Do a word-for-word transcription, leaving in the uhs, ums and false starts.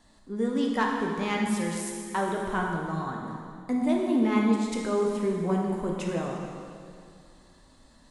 Lily got the dancers out upon the lawn, and then they managed to go through one quadrille.